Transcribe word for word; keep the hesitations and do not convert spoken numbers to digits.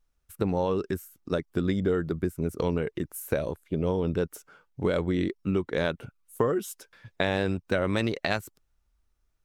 them all is like the leader, the business owner itself, you know, and that's where we look at first. And there are many aspects